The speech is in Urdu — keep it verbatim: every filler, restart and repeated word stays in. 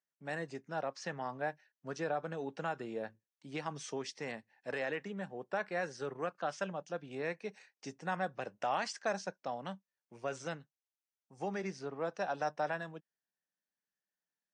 میں نے جتنا رب سے مانگا ہے مجھے رب نے اتنا دیا ہے، یہ ہم سوچتے ہیں۔ ریالٹی میں ہوتا کیا ہے، ضرورت کا اصل مطلب یہ ہے کہ جتنا میں برداشت کر سکتا ہوں نا، وزن، وہ میری ضرورت ہے۔ اللہ تعالیٰ نے مجھے